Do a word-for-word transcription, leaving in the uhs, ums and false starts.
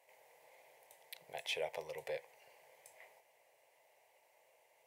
match it up a little bit.